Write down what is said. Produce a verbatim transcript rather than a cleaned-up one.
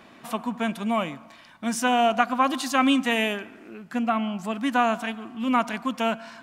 a făcut pentru noi. Însă, dacă vă aduceți aminte, când am vorbit luna trecută